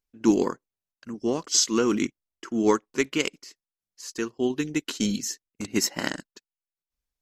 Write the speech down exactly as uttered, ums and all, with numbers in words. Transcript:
the door and walked slowly toward the gate, still holding the keys in his hand.